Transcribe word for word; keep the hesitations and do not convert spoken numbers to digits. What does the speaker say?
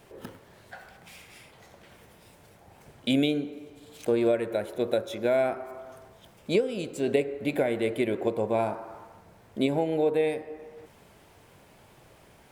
移民と言われた人たちが唯一で理解できる言葉、日本語で